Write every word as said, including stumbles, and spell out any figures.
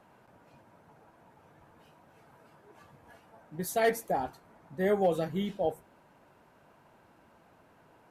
Besides that, there was a heap of